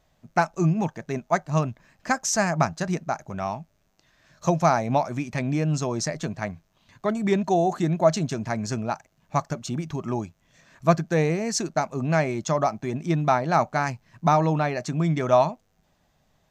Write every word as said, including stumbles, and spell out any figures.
tạm ứng một cái tên oách hơn, khác xa bản chất hiện tại của nó. Không phải mọi vị thành niên rồi sẽ trưởng thành. Có những biến cố khiến quá trình trưởng thành dừng lại hoặc thậm chí bị thụt lùi. Và thực tế, sự tạm ứng này cho đoạn tuyến Yên Bái-Lào Cai bao lâu nay đã chứng minh điều đó.